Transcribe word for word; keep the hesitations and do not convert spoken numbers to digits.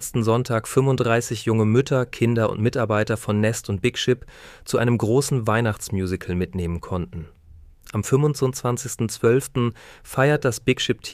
letzten Sonntag fünfunddreißig junge Mütter, Kinder und Mitarbeiter von Nest und Big Ship zu einem großen Weihnachtsmusical mitnehmen konnten. Am fünfundzwanzigsten zwölften feiert das Big Ship